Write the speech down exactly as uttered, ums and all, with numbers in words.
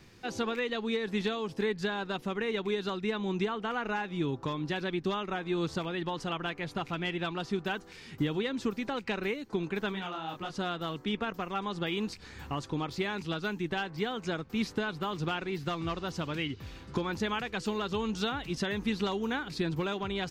A Sabadell avui és dijous tretze de febrer i avui és el Dia Mundial de la Ràdio. Com ja és habitual, Ràdio Sabadell vol celebrar aquesta efemèride amb la ciutat i avui hem sortit al carrer, concretament a la plaça del Pi, per parlar amb els veïns, els comerciants, les entitats i els artistes dels barris del nord de Sabadell. Comencem ara, que són les onze i serem fins la una. Si ens voleu venir a